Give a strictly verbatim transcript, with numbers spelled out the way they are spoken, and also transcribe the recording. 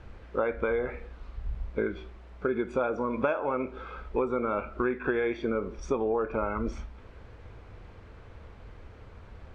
right there. There's a pretty good sized one. That one wasn't a recreation of Civil War times.